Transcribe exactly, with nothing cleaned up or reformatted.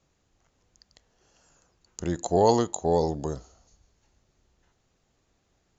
приколы колбы